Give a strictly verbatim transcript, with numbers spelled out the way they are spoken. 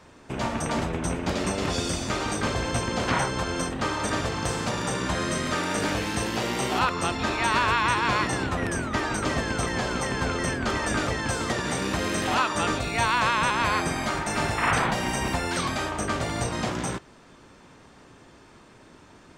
Mamma mia! Mamma mia!